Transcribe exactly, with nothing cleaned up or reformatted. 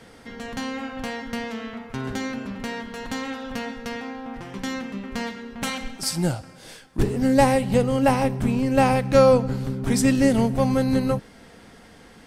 Listen up. Red light, yellow light, green light, go. Crazy little woman in the